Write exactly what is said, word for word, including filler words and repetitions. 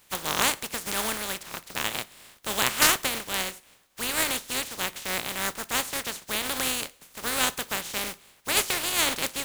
a lot because no one really talked about it. But what happened was we were in a huge lecture and our professor just randomly threw out the question, raise your hand if you